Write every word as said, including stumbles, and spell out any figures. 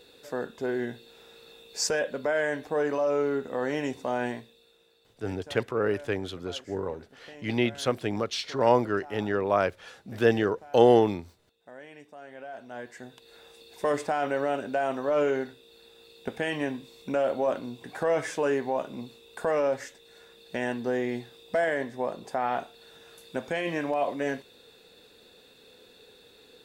for it to set the bearing preload or anything than the temporary things of this world. You need something much stronger in your life than your own. Or anything of that nature. First time they run it down the road, the pinion nut wasn't, the crush sleeve wasn't crushed, and the bearings wasn't tight. The pinion walked in.